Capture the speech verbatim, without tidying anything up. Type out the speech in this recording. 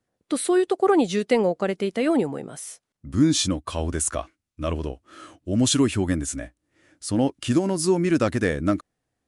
と、そういうところに重点が置かれていたように思います。分子の顔ですか。なるほど。面白い表現ですね。その軌道の図を見るだけで、なんか